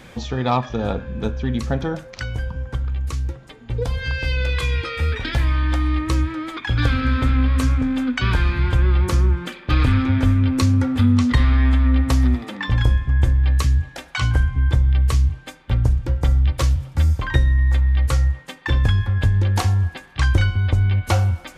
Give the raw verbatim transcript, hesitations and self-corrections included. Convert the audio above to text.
straight off the, the three D printer.